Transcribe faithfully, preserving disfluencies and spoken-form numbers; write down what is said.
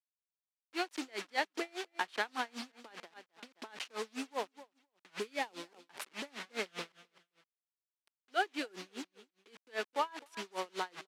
Bí ó tilẹ̀ jẹ́ pé àṣà máa ń yí padà nípa aṣọ wíwọ̀, ìgbéyàwó àti bẹ́ẹ̀ bẹ́ẹ̀ lọ. Lóde òní, ètò ẹ̀kọ́ àti ìwà ọ̀làjú